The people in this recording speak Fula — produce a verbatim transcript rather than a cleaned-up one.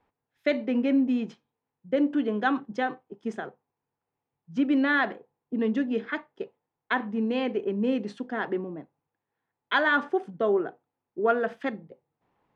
fedde gendiji dentuje ngam jam e kisal jibinaaɓe ina jogii hakke ardineede e needi sukaaɓe mumen alaa fof dawla walla fedde